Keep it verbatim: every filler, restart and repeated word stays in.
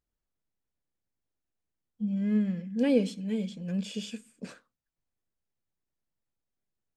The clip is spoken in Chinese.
嗯，那也行，那也行，能吃是福。